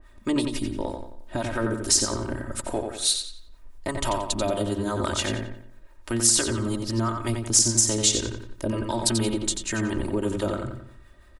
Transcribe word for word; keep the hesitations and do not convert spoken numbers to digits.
Many people had heard of the cylinder, of course, and talked about it in their leisure, but it certainly did not make the sensation that an ultimatum to Germany would have done.